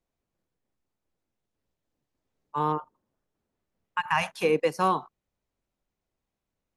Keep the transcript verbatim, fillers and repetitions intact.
아, 아, 나이키 앱에서?